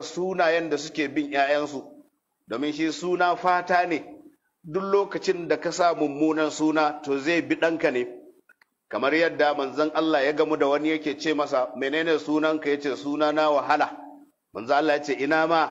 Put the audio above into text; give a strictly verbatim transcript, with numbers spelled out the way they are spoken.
sunayen da suke bin 'ya'yansu, domin shi suna fata ne. Duk lokacin da ka sa mummunan suna to zai bi ɗanka ne, kamar yadda manzon Allah ya gamu da wani yake ce masa menene sunanka, yace suna na wahala. Manzon Allah ya ce ina ma